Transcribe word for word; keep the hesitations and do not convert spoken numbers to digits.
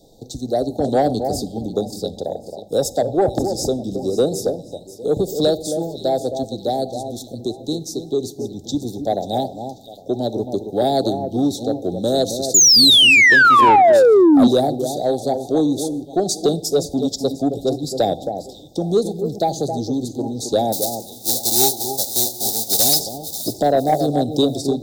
atividade econômica, segundo o Banco Central. Esta boa posição de liderança é o reflexo das atividades dos competentes setores produtivos do Paraná, como agropecuária, indústria, comércio, serviços e tantos outros, aliados aos apoios constantes das políticas públicas do Estado. Então, mesmo com taxas de juros pronunciadas, entre outros fatores conjunturais, o Paraná vem mantendo seu